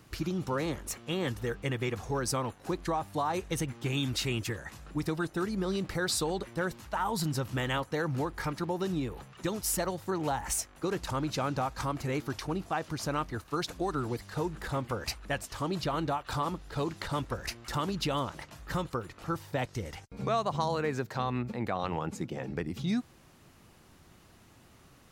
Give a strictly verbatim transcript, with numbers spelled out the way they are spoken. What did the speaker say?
competing brands, and their innovative horizontal quick-draw fly is a game changer. With over thirty million pairs sold, there are thousands of men out there more comfortable than you. Don't settle for less. Go to Tommy John dot com today for twenty-five percent off your first order with code COMFORT. That's Tommy John dot com, code COMFORT. Tommy John. Comfort perfected. Well, the holidays have come and gone once again, but if you